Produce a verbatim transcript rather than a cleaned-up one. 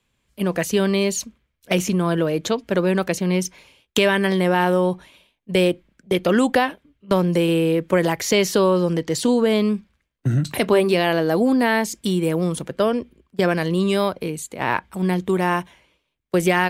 en ocasiones, ahí sí no lo he hecho, pero veo en ocasiones que van al nevado de, de Toluca, donde por el acceso, donde te suben, uh-huh. eh, pueden llegar a las lagunas y de un sopetón llevan al niño este, a, a una altura pues ya